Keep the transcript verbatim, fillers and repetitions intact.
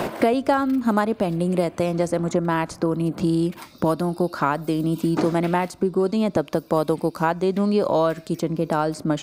कई काम हमारे पेंडिंग रहते हैं, जैसे मुझे मैट्स धोनी थी, पौधों को खाद देनी थी, तो मैंने मैट्स भिगो दी हैं, तब तक पौधों को खाद दे दूँगी और किचन के टाल्स